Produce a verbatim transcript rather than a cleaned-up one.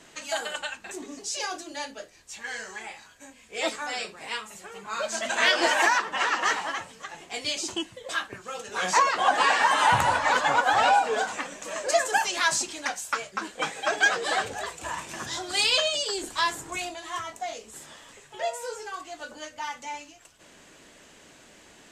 She don't do nothing but turn around. Everything bouncing from all she and then she popping and rolling like she just to see how she can upset me. Please, I scream in high face. Big Susie don't give a good goddamn it.